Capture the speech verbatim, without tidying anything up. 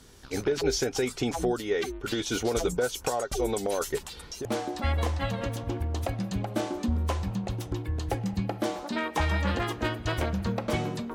In business since eighteen forty-eight, produces one of the best products on the market.